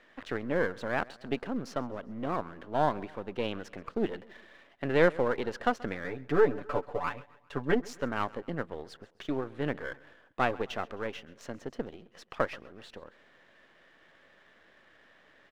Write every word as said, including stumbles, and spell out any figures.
Olfactory nerves are apt to become somewhat numbed long before the game is concluded, and therefore it is customary, during the kokwai, to rinse the mouth at intervals with pure vinegar, by which operation sensitivity is partially restored.